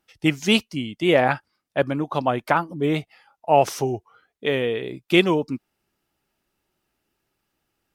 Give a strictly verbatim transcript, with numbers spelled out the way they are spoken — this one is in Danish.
Det vigtige, det er, at man nu kommer i gang med at få øh, genåbnet